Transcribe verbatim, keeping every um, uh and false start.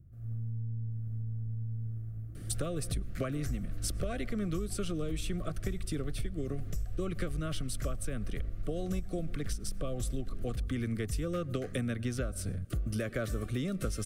Усталостью, болезнями. СПА рекомендуется желающим откорректировать фигуру. Только в нашем СПА-центре полный комплекс СПА-услуг от пилинга тела до энергизации. Для каждого клиента со